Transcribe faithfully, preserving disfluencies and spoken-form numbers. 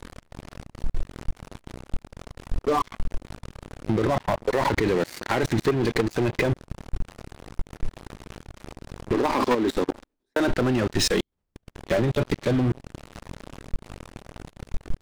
بالراحة بالراحة كده بس. عارف الفيلم ده كان سنة كام؟ بالراحة خالص اهو، سنة تمانية وتسعين. يعني انت بتتكلم